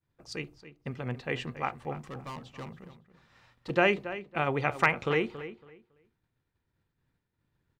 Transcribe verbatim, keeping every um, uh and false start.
implementation platform for advanced geometries. Today, uh, we have Frank Lee.